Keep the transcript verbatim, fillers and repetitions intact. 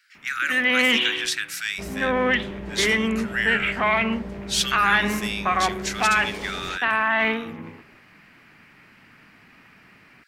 Yeah, I don't I think I just had faith that this whole career, somehow things, you were trusting in God.